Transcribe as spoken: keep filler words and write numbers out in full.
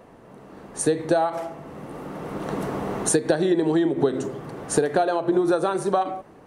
Sekta sekta hii ni muhimu kwetu. Serikali ya Mapinduzi ya Zanzibar